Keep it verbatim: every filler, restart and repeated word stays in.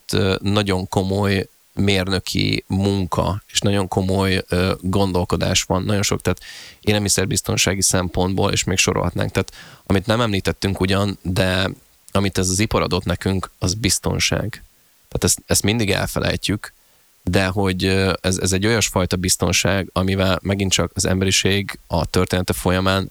nagyon komoly mérnöki munka, és nagyon komoly ö, gondolkodás van, nagyon sok, tehát élelmiszerbiztonsági szempontból, és még sorolhatnánk. Tehát amit nem említettünk ugyan, de amit ez az ipar adott nekünk, az biztonság. Tehát ezt, ezt mindig elfelejtjük, de hogy ez, ez egy olyasfajta biztonság, amivel megint csak az emberiség a története folyamán